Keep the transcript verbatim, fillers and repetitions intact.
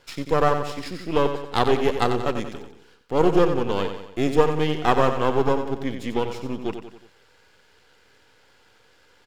সীতারাম শিশুসুলভ আবেগে আহ্লাদিত। পরজন্ম নয়, এ জন্মেই আবার নবদম্পতির জীবন শুরু করতে